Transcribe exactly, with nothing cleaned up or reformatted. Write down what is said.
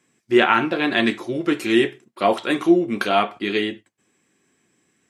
Wer anderen eine Grube gräbt, braucht ein Grubengrabgerät.